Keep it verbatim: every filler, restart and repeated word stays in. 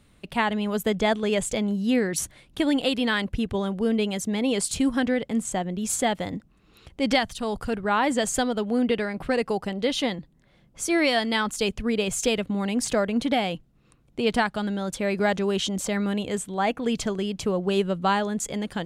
Academy was the deadliest in years, killing eighty-nine people and wounding as many as two hundred seventy-seven. The death toll could rise as some of the wounded are in critical condition. Syria announced a three-day state of mourning starting today. The attack on the military graduation ceremony is likely to lead to a wave of violence in the country.